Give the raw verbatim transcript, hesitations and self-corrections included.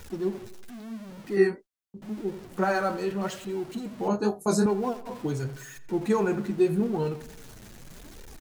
entendeu? Porque para ela mesmo, acho que o que importa é fazer alguma coisa. Porque eu lembro que teve um ano